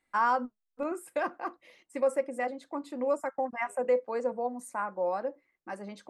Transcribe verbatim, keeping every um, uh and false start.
Se você quiser, a gente continua essa conversa depois, eu vou almoçar agora, mas a gente